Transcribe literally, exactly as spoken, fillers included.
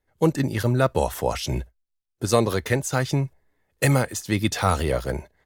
und in ihrem Labor forschen. Besondere Kennzeichen: Emma ist Vegetarierin